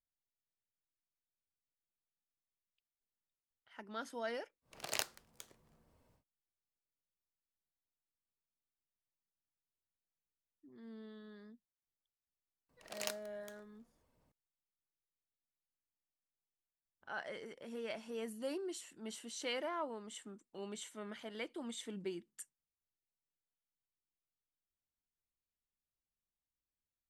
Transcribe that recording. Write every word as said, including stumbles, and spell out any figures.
حجمها صغير. مم. أم... آه، هي هي ازاي مش مش في الشارع ومش في ومش في محلات ومش في البيت؟